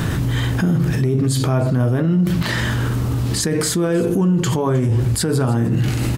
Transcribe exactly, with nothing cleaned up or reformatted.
Lebenspartnerin sexuell untreu zu sein.